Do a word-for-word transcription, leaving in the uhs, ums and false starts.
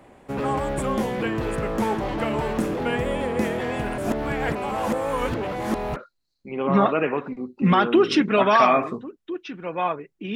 Mi dovevano ma, dare voti tutti. Ma tu ci provavi, tu, tu ci provavi.